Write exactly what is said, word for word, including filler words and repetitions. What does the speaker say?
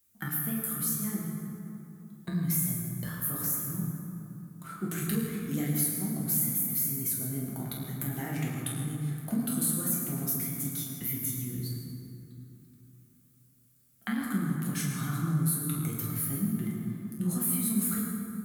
Un fait crucial, on ne s'aime pas forcément. Ou plutôt, il arrive souvent qu'on cesse de s'aimer soi-même quand on atteint l'âge de retourner contre soi ces tendances critiques vétilleuses. Alors que nous reprochons rarement aux autres d'être faillibles, nous refusons